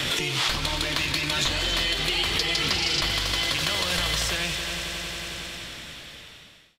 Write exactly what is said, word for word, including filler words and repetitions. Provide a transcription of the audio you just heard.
Come on, baby, be my jalebi, baby. You know what I'ma say?